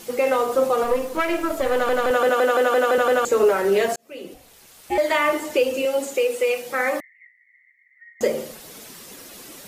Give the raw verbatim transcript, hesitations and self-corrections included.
You can also follow me twenty-four seven shown on your screen. Till then, stay tuned, stay safe, and safe.